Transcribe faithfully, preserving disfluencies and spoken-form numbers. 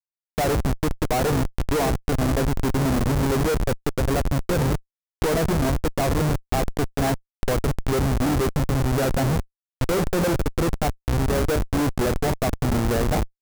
सारे फीचर्स के बारे में जो आपको होंडा की सीरीज में नहीं मिलेंगे। सबसे पहला फीचर है थोड़ा सी नॉन पावर में आपको बॉटम फ्लोर में ब्लू देखने को मिल जाता है। थर्ड पेडल आपको मिल जाएगा, ब्लू कलर आपको मिल जाएगा।